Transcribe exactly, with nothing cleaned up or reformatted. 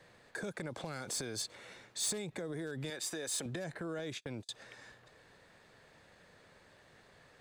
cooking appliances, sink over here against this, some decorations.